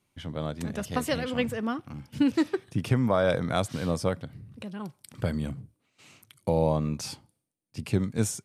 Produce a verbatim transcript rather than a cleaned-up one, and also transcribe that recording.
Schon Bernardini. Das okay, passiert okay, übrigens schon. immer. Die Kim war ja im ersten Inner Circle. Genau. Bei mir. Und die Kim ist